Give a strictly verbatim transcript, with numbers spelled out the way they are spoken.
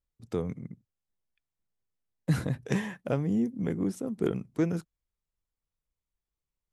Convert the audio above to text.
To- A mí me gustan, pero bueno, es-